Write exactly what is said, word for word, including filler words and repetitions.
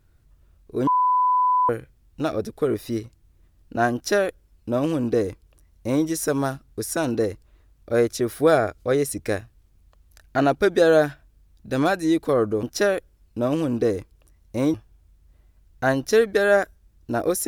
Onyaa na ɔdze kɔr fie. Na nkyɛr na ohu dɛ enyigyesɛm a osiandɛ ɔyɛ kyerɛwfua a ɔyɛ sika. Anapa biara dɛm adze yi kɔr do. Nkyɛr na ohu dɛ enyi ankyɛr biara na osi